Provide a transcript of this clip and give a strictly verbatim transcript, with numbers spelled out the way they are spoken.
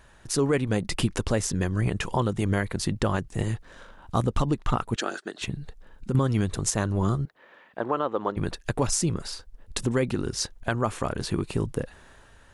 It's already made to keep the place in memory and to honour the Americans who died there are the public park which I have mentioned, the monument on San Juan, and one other monument at Guasimas, to the regulars and Rough Riders who were killed there.